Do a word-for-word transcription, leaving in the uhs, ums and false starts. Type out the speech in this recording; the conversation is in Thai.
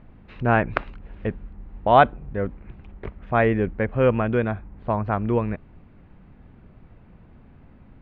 ได้ไอ้ป๊อตเดี๋ยวไฟเดี๋ยวไปเพิ่มมาด้วยนะสองสามดวงเนี่ย